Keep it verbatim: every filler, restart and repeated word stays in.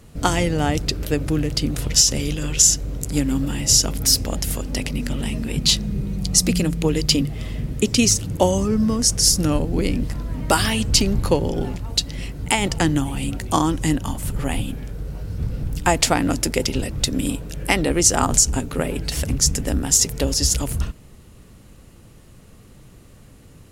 I liked the Bulletin for Sailors, you know, my soft spot for technical language. Speaking of Bulletin, it is almost snowing, biting cold, and annoying on and off rain. I try not to get it led to me, and the results are great thanks to the massive doses of